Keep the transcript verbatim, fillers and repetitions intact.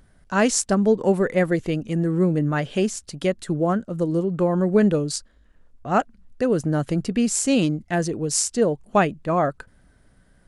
I stumbled over everything in the room in my haste to get to one of the little dormer windows, but there was nothing to be seen, as it was still quite dark.